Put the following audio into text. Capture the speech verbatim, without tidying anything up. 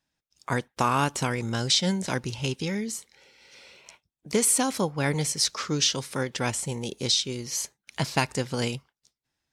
our thoughts, our emotions, our behaviors. This self-awareness is crucial for addressing the issues effectively.